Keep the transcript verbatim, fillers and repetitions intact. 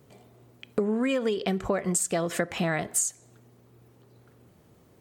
really important skill for parents.